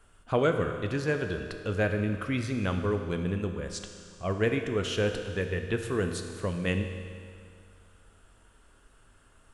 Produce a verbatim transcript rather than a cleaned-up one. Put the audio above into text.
However, it is evident that an increasing number of women in the West are ready to assert that their difference from men